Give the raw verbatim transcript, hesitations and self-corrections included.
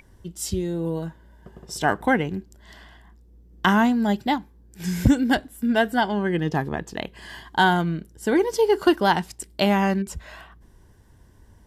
to start recording, I'm like, no, that's, that's not what we're going to talk about today. Um, so we're going to take a quick left, and